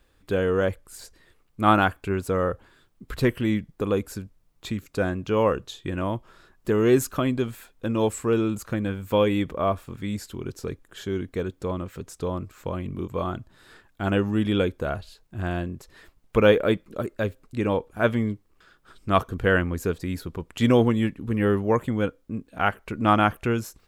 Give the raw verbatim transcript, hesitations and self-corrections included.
directs non-actors, or particularly the likes of Chief Dan George, you know. There is kind of a No Frills kind of vibe off of Eastwood. It's like, should it get it done? If it's done, fine, move on. And I really like that. And but I, I, I, I you know, having not comparing myself to Eastwood, but do you know when you when you're working with actor non-actors,